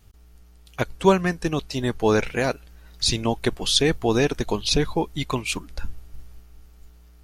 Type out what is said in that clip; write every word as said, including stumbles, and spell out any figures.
Actualmente no tiene poder real, sino que posee poder de consejo y consulta.